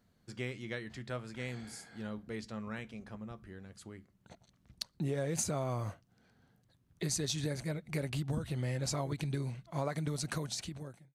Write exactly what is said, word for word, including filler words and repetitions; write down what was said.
Game, you got your two toughest games, you know, based on ranking coming up here next week. Yeah, it's uh, it's that you just gotta gotta keep working, man. That's all we can do. All I can do as a coach is keep working.